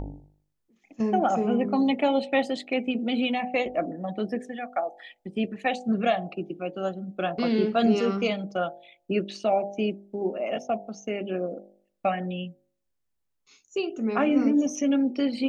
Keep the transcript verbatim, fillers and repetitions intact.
Sei lá, fazer como Portanto, naquelas festas que é tipo, imagina a festa, não estou a dizer que seja o caso, mas tipo a festa de branco e tipo vai toda a gente de branco, ou tipo hum, anos yeah. oitenta e o pessoal tipo, era só para ser uh, funny. Sim, também é Ai, eu vi verdade. uma cena muito gira.